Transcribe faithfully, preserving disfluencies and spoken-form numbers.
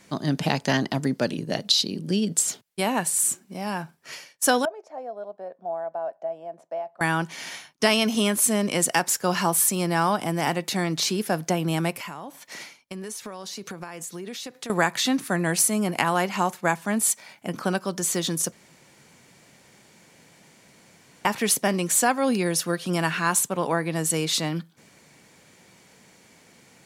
impact on everybody that she leads. Yes. Yeah. So let me tell you a little bit more about Diane's background. Diane Hansen is EBSCO Health C N O and the editor-in-chief of Dynamic Health. In this role, she provides leadership direction for nursing and allied health reference and clinical decision support. After spending several years working in a hospital organization,